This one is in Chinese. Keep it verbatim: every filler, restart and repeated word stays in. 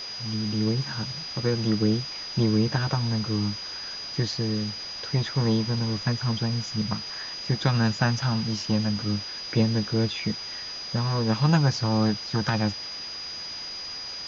李李维塔啊，不是李维李维搭档那个，就是推出了一个那个翻唱专辑嘛，就专门翻唱一些那个别人的歌曲，然后然后那个时候就大家